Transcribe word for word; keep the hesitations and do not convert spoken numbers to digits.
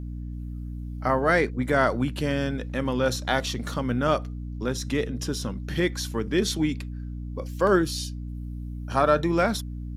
All right, we got weekend M L S action coming up. Let's get into some picks for this week. But first, how'd I do last week?